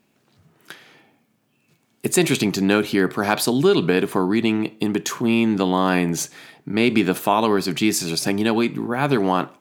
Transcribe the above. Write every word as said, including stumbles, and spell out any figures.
It's interesting to note here, perhaps a little bit, if we're reading in between the lines, maybe the followers of Jesus are saying, you know, we'd rather want